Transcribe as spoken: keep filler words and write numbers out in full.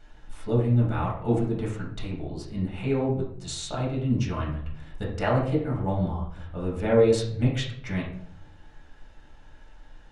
Floating about over the different tables, inhale with decided enjoyment the delicate aroma of the various mixed drinks.